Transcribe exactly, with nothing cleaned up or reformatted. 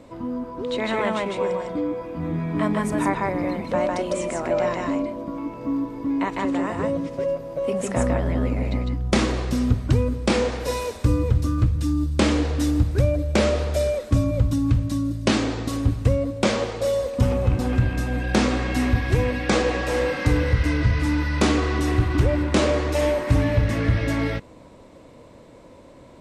Journal entry one. Emma's partner, and five days ago I died. After that, things got really weird.